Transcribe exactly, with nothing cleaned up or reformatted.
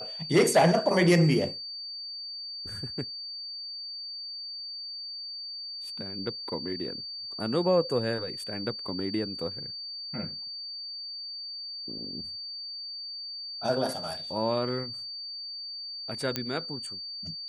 ये एक stand up comedian भी है। स्टैंड अप कॉमेडियन अनुभव तो है भाई, स्टैंड अप कॉमेडियन तो है। अगला सवाल। और अच्छा अभी मैं पूछूं।